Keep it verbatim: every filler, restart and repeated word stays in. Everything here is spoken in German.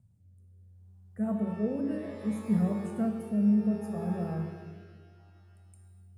Gaborone ist die Hauptstadt von Botswana.